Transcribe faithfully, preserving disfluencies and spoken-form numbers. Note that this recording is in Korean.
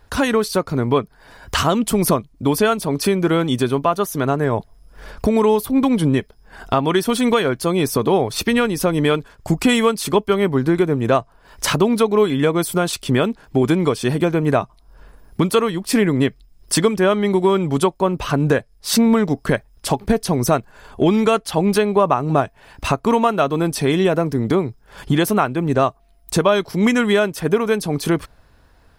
카이로 시작하는 분, 다음 총선 노세한 정치인들은 이제 좀 빠졌으면 하네요. 콩으로 송동준님, 아무리 소신과 열정이 있어도 십이 년 이상이면 국회의원 직업병에 물들게 됩니다. 자동적으로 인력을 순환시키면 모든 것이 해결됩니다. 문자로 육칠일육님, 지금 대한민국은 무조건 반대, 식물국회, 적폐청산, 온갖 정쟁과 막말, 밖으로만 놔두는 제일 야당 등등 이래서는 안 됩니다. 제발 국민을 위한 제대로 된 정치를